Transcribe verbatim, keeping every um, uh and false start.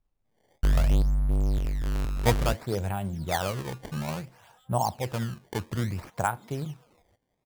Pokračuje v hraní ďalej Okimori. No a potom tri straty.